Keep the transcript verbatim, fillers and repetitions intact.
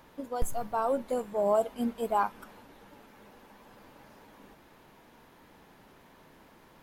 The song was about the war in Iraq.